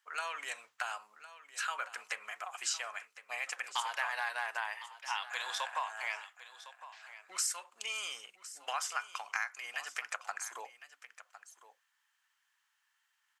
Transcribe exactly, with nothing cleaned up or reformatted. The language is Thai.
เล่าเรียงตามเข้าแบบเต็มๆไหมแบบ official ไหมงั้นก็จะเป็นอุศบได้ได้ได้ได้อ่าเป็นอุศบก่อนงั้นเป็นอุศบก่อนงั้นอุศบนี่บอสหลักของอาร์คนี้น่าจะเป็นกัปตันคุโระน่าจะเป็นกัปตันคุโระ